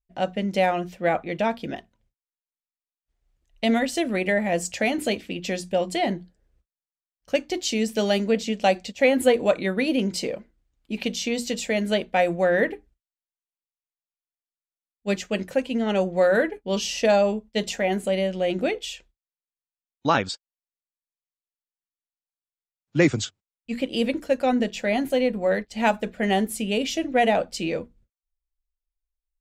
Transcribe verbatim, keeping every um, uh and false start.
up and down throughout your document. Immersive Reader has translate features built in. Click to choose the language you'd like to translate what you're reading to. You could choose to translate by word, which when clicking on a word will show the translated language. Lives. Levens. You could even click on the translated word to have the pronunciation read out to you.